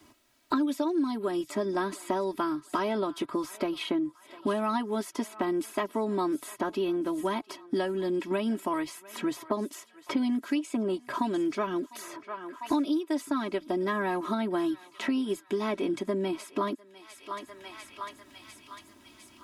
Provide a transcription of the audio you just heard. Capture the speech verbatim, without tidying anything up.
I was on my way to La Selva Biological Station, where I was to spend several months studying the wet, lowland rainforest's response to increasingly common droughts. On either side of the narrow highway, trees bled into the mist like